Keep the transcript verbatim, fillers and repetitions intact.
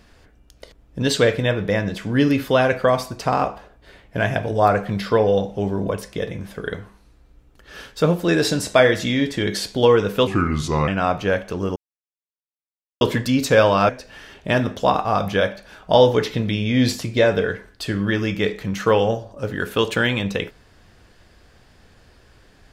And this way I can have a band that's really flat across the top, and I have a lot of control over what's getting through. So hopefully this inspires you to explore the filter design object a little, filter detail object, and the plot object, all of which can be used together to really get control of your filtering and take